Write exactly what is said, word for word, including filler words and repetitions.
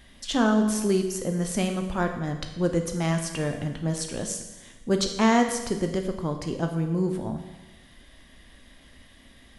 The child sleeps in the same apartment with its master and mistress, which adds to the difficulty of removal.